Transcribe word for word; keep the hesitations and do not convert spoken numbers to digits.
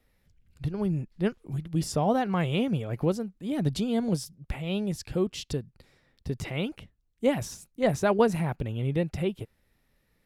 Didn't we, didn't we, we saw that in Miami. Like, wasn't, yeah, the G M was paying his coach to, to tank? Yes, yes, that was happening, and he didn't take it.